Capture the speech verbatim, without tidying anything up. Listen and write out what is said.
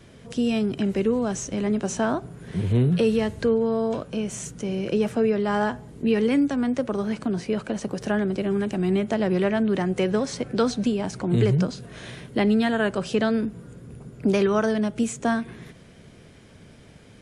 Aquí en, en Perú el año pasado, uh-huh. ella tuvo, este, ella fue violada violentamente por dos desconocidos que la secuestraron, la metieron en una camioneta, la violaron durante doce, dos días completos. Uh-huh. La niña la recogieron del borde de una pista.